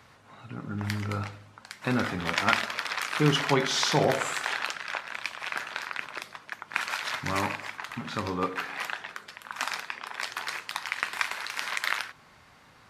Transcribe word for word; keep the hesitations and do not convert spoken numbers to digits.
I don't remember anything like that. Feels quite soft. Well, let's have a look.